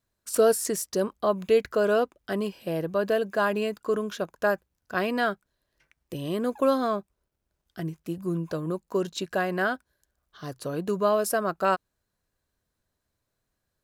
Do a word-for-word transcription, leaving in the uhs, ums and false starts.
चो system update करप आनी हेर बदल गाडयेंत करूंक शकतात काय ना तें नकळो हांव, आनी ती गुंतवणूक करची काय ना हाचोय दुबाव आसा म्हाका.